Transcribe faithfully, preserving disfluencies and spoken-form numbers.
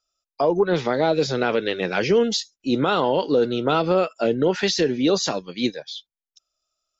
Algunes vegades anaven a nedar junts i Mao l'animava a no fer servir el salvavides.